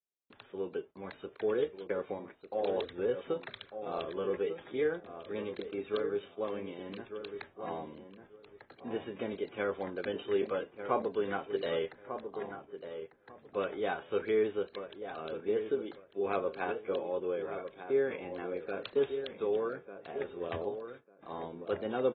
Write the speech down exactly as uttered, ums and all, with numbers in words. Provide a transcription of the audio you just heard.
It's a little bit more supported. Terraform all of this, uh, a little bit here. We're going to get these rivers flowing in. Um, this is going to get terraformed eventually, but probably not today. Probably not today. But yeah, so here's a, uh, this, we'll have a path go all the way around here, and now we've got this door as well. Um, but another